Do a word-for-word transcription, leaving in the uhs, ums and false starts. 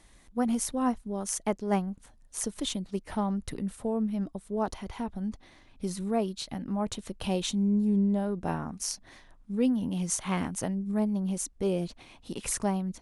When his wife was at length sufficiently calm to inform him of what had happened, his rage and mortification knew no bounds. Wringing his hands and rending his beard, he exclaimed,